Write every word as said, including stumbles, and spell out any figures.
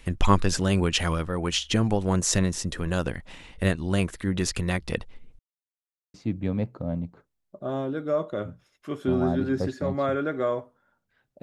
and pompous language, however, which jumbled one sentence into another, and at length grew disconnected. Biomecânico. Ah, legal, cara. Professor de exercício é uma área legal.